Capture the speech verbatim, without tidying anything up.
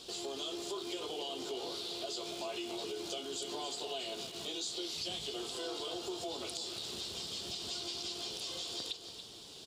For an unforgettable encore as a mighty Northern thunders across the land in a spectacular farewell performance.